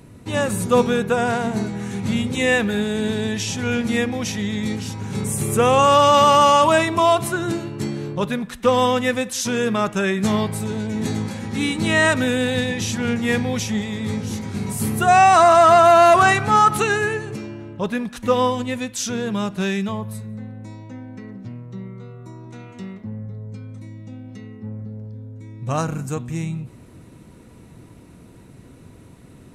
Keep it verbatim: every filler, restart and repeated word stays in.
Niezdobyte i nie myśl, nie musisz z całej mocy o tym, kto nie wytrzyma tej nocy. I nie myśl, nie musisz z całej mocy o tym, kto nie wytrzyma tej nocy. Bardzo pięknie.